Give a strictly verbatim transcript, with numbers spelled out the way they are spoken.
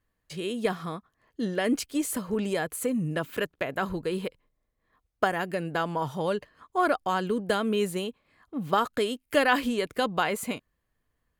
مجھے یہاں لنچ کی سہولیات سے نفرت پیدا ہو گئی ہے۔ پراگندہ ماحول اور آلودہ میزیں واقعی کراہیت کا باعث ہیں۔